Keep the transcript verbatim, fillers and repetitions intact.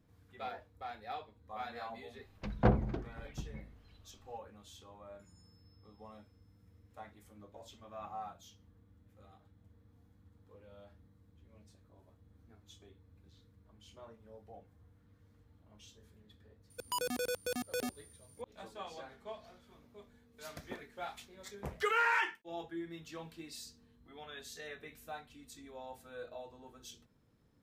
buy, buying the album, buying, buying the, the music, merch, and supporting us. So um, we want to thank you from the bottom of our hearts for that. But uh, do you want to take over? No. And speak, because I'm smelling your bum and I'm sniffing his pit. I don't think so. That's all I want to cut. I just want to cut. But I'm really crap. You're not doing it. Come on! War Booming Junkies, we want to say a big thank you to you all for all the love and support.